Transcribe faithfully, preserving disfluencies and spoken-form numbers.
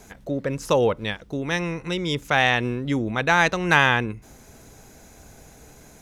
กูเป็นโสดเนี่ยกูแม่งไม่มีแฟนอยู่มาได้ต้องนาน